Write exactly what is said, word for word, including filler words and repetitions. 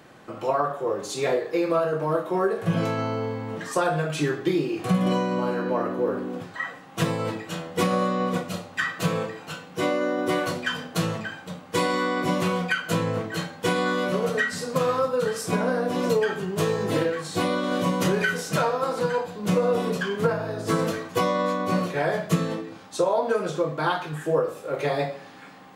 a bar chord. So you got your A minor bar chord, sliding up to your B minor bar chord. Okay? So all I'm doing is going back and forth, okay?